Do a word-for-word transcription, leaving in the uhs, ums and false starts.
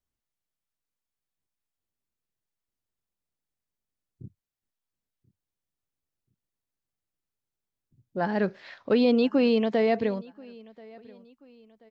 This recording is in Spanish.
Claro. Oye, Nico, y no te había preguntado.